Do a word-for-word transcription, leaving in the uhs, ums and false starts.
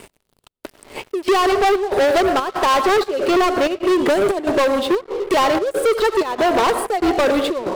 જ્યારે પણ હું ઓવનમાં તાજા શેકેલા બ્રેડની ગંધ અનુભવું છું ત્યારે હું સુખદ યાદોમાં સરી પડું છું.